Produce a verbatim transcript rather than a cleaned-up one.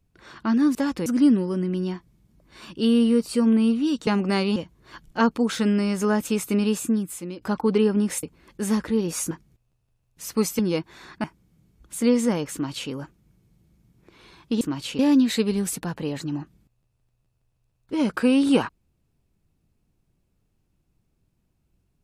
Она взглянула взглянула на меня, и ее темные веки, на мгновение, опушенные золотистыми ресницами, как у древних сы, закрылись. Спустя мне слеза их смочила. Я смочила. Я не шевелился по-прежнему. Эка и я.